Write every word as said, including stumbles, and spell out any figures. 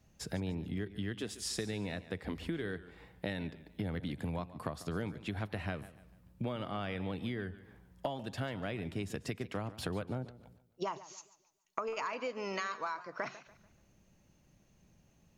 I mean, you're you're just sitting at the computer, and you know maybe you can walk across the room, but you have to have one eye and one ear all the time, right, in case a ticket drops or whatnot? Yes. Oh yeah, I did not walk across.